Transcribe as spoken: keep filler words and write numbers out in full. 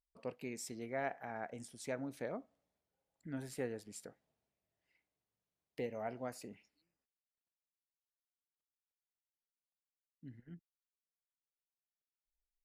motor que se llega a ensuciar muy feo. No sé si hayas visto, pero algo así. Ujú.